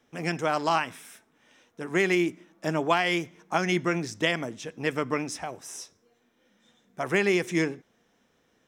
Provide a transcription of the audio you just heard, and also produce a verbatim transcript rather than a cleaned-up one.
into our life that really, in a way, only brings damage. It never brings health. But really, if you